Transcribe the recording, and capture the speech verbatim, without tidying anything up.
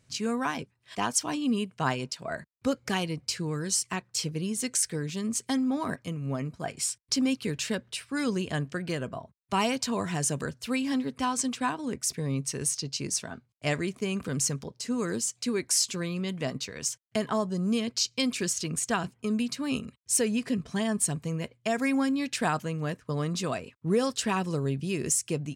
to arrive. That's why you need Viator. Book guided tours, activities, excursions, and more in one place to make your trip truly unforgettable. Viator has over three hundred thousand travel experiences to choose from. Everything from simple tours to extreme adventures and all the niche, interesting stuff in between. So you can plan something that everyone you're traveling with will enjoy. Real traveler reviews give the